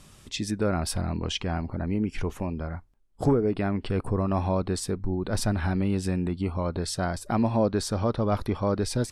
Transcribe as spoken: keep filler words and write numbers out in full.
چیزی دارم سرم باش گرم کنم، یه میکروفون دارم. خوبه بگم که کرونا حادثه بود، اصلا همه زندگی حادثه است، اما حادثه ها تا وقتی حادثه است